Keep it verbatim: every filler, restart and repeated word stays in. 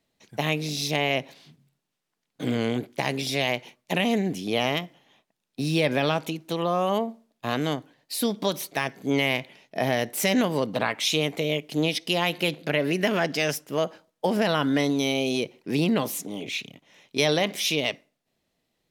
Takže, takže trend je, je veľa titulov, áno, sú podstatne cenovo drahšie tie knižky, aj keď pre vydavateľstvo oveľa menej výnosnejšie. Je lepšie